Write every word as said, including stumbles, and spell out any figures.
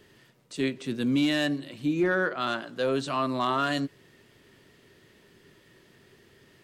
To, to the men here, uh, those online,